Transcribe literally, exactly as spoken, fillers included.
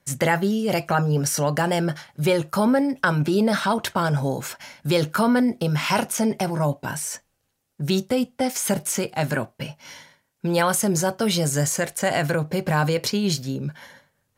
Zdraví reklamním sloganem Willkommen am Wiener Hauptbahnhof, Willkommen im Herzen Europas. Vítejte v srdci Evropy. Měla jsem za to, že ze srdce Evropy právě přijíždím.